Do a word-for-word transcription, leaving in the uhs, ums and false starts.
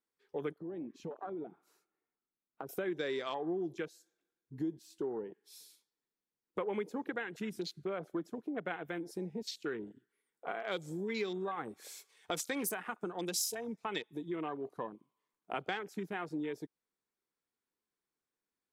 or The Grinch, or Olaf, as though they are all just good stories. But when we talk about Jesus' birth, we're talking about events in history, uh, of real life, of things that happen on the same planet that you and I walk on, about two thousand years ago.